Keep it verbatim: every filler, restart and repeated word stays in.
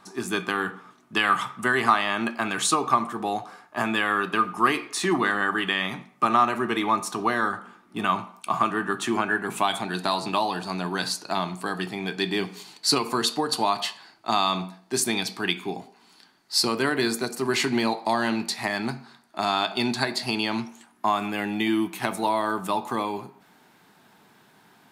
is that they're they're very high-end and they're so comfortable and they're they're great to wear every day, but not everybody wants to wear, you know, a hundred or two hundred or five hundred thousand dollars on their wrist um, for everything that they do. So for a sports watch, um, this thing is pretty cool. So there it is. That's the Richard Mille R M ten uh, in titanium on their new Kevlar Velcro